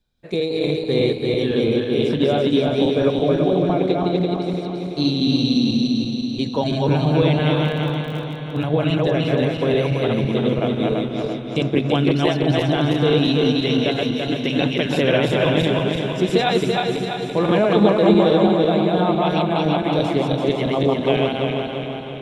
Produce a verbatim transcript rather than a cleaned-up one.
que este, el, el- eso lleva tiempo, pero con el buen marketing y, y con unas buenas, unas buenas interacciones puedes transmitir muy rápido. Siempre y cuando seas constante y, y tengas, y tengas perseverancia con eso. Si sea, si sea, por lo menos como te digo, hay una página, una aplicación que se llama Wonderland.